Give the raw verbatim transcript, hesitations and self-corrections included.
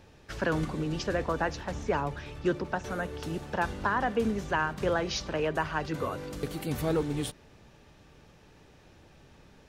Franco, ministra da Igualdade Racial, e eu tô passando aqui para parabenizar pela estreia da Rádio Gov. Aqui quem fala é o ministro